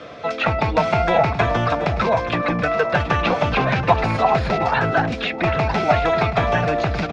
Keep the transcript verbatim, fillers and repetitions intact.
Çakılan boğaktan kanım bırak. Çünkü bende dertler çok çok. Bak sağa sola her iki bir kolay yok. Takımlar acıtsın.